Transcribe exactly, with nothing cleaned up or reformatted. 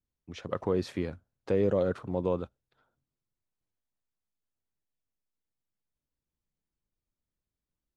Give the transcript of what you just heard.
مش هبقى كويس فيها. انت ايه رأيك في الموضوع ده؟